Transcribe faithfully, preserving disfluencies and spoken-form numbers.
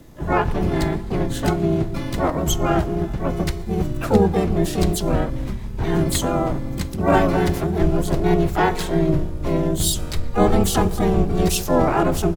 back in there, he would show me what was what and what the cool big machines were. And so what I learned from him was that manufacturing is building something useful out of something